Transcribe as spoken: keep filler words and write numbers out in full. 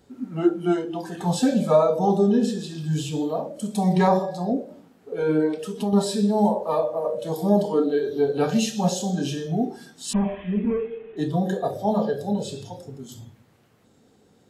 Le, le, donc l'arc-en-ciel, il va abandonner ces illusions-là, tout en gardant, euh, tout en essayant à, à, de rendre les, la, la riche moisson des Gémeaux sensible, et donc apprendre à répondre à ses propres besoins.